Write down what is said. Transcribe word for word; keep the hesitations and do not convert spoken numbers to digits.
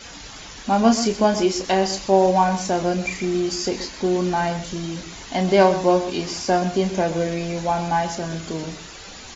Number sequence is S four one seven three six two nine G and date of birth is seventeen February one nine seven two.